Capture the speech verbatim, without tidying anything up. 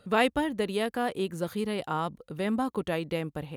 وائپار دریا کا ایک ذخیرہ آب ویمباکوٹائی ڈیم پر ہے۔